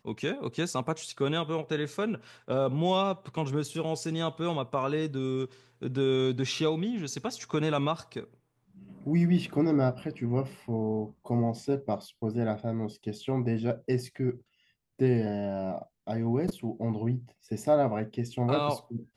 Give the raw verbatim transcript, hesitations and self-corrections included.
Ok, ok, sympa, tu t'y connais un peu en téléphone. Euh, moi, quand je me suis renseigné un peu, on m'a parlé de, de, de Xiaomi. Je sais pas si tu connais la marque. Oui, oui, je connais, mais après, tu vois, faut commencer par se poser la fameuse question. Déjà, est-ce que tu es iOS ou Android? C'est ça la vraie question, ouais, parce que... Alors,